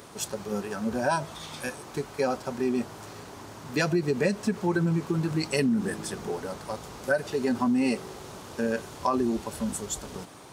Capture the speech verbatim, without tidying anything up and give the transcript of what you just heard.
första början. Och det här tycker jag att har blivit, vi har blivit bättre på det, men vi kunde bli ännu bättre på det. Att, att verkligen ha med eh, allihopa från första början.